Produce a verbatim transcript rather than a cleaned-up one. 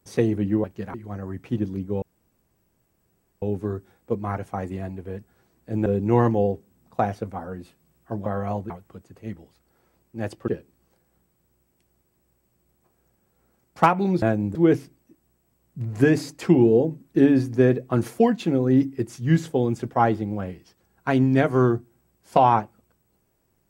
save a U R L, get out. You want to repeatedly go over, but modify the end of it. And the normal classifiers are U R L that output to tables. And that's pretty it. Problems and with this tool is that, unfortunately, it's useful in surprising ways. I never thought